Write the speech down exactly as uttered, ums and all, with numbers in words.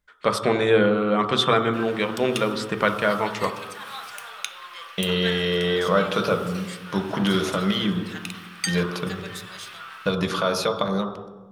Parce qu'on est euh, un peu sur la même longueur d'onde là où c'était pas le cas avant, tu vois. Et ouais, toi, t'as beaucoup de familles où vous êtes, euh, t'as des frères et sœurs, par exemple?